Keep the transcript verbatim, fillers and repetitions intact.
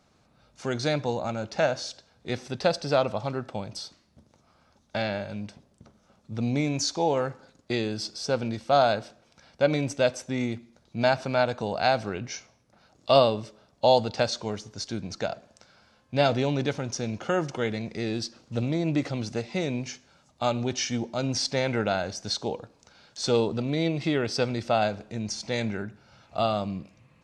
For example, on a test, if the test is out of one hundred points and the mean score is seventy-five, that means that's the mathematical average of all the test scores that the students got. Now, the only difference in curved grading is the mean becomes the hinge on which you unstandardize the score. So the mean here is seventy-five in standard. Um,